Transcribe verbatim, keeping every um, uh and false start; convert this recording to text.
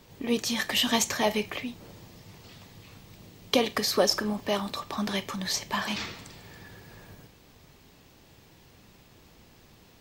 Lui dire que je resterai avec lui, quel que soit ce que mon père entreprendrait pour nous séparer.